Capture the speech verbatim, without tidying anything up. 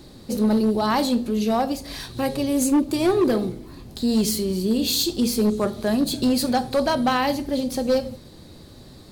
de uma linguagem para os jovens, para que eles entendam que isso existe, isso é importante, e isso dá toda a base para a gente saber